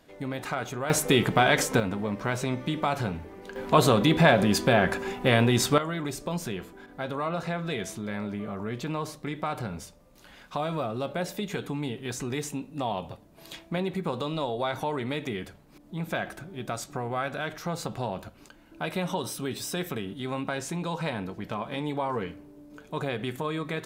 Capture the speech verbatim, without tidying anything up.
You may touch right stick by accident when pressing B button. Also, D-pad is back and is very responsive. I'd rather have this than the original split buttons. However, the best feature to me is this knob. Many people don't know why Hori made it. In fact, it does provide extra support. I can hold switch safely even by single hand without any worry. Okay, before you get